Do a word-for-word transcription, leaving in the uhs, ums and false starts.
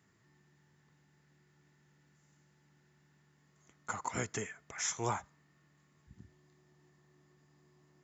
какой ты пошла